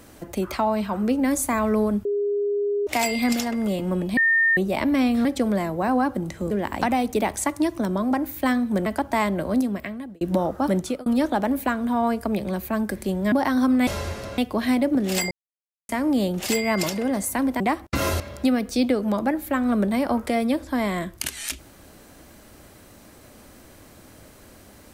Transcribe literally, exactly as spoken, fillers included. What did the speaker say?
thì thôi không biết nói sao luôn. Cây hai mươi lăm ngàn mà mình thấy bị dã man, nói chung là quá quá bình thường. Lại ở đây chỉ đặc sắc nhất là món bánh flan, mình đã có ta nữa nhưng mà ăn nó bị bột á, mình chỉ ưng nhất là bánh flan thôi. Công nhận là flan cực kỳ ngon. Bữa ăn hôm nay của hai đứa mình là sáu ngàn, chia ra mỗi đứa là sáu mươi tám đó, nhưng mà chỉ được mỗi bánh flan là mình thấy ok nhất thôi à.